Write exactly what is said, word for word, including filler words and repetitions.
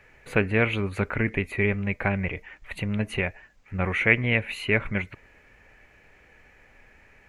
содержат в закрытой тюремной камере, в темноте, в нарушение всех международных